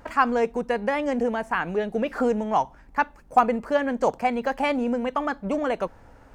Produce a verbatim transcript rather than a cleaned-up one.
ทำเลยกูจะได้เงินเธอมาสามเดือนกูไม่คืนมึงหรอกถ้าความเป็นเพื่อนมันจบแค่นี้ก็แค่นี้มึงไม่ต้องมายุ่งอะไรกับ